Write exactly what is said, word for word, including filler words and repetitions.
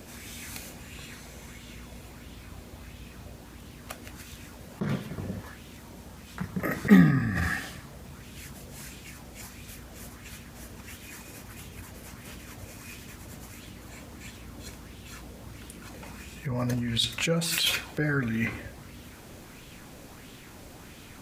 You want to use just barely